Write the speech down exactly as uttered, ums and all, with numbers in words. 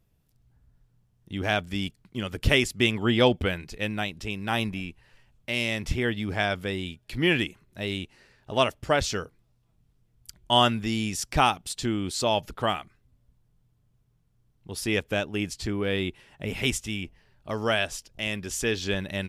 You have the, you know, the case being reopened in nineteen ninety, and here you have a community, a a lot of pressure on these cops to solve the crime. We'll see if that leads to a, a hasty arrest and decision and